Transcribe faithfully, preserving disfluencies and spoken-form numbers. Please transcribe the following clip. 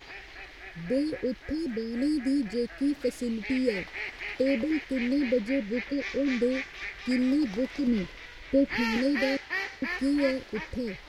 ते उत्थै बौह्ने दी जेह्की फैसिलिटी ऐ, टेबल किन्ने बजे बुक होंदे, किन्ने बुक न, ते खाने दा केह् ऐ उत्थै?